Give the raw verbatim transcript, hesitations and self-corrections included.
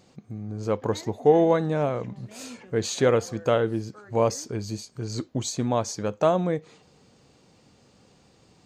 за прослуховування. Ще раз вітаю вас з усіма святами.